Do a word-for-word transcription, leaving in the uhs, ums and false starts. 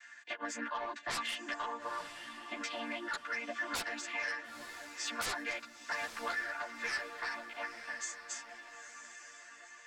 It was an old-fashioned oval containing a braid of her mother's hair, surrounded by a border of very fine amethysts.